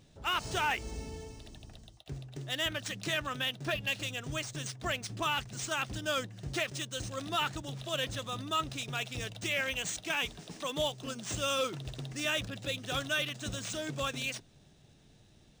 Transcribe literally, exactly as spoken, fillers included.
Update! An amateur cameraman picnicking in Western Springs Park this afternoon captured this remarkable footage of a monkey making a daring escape from Auckland Zoo. The ape had been donated to the zoo by the S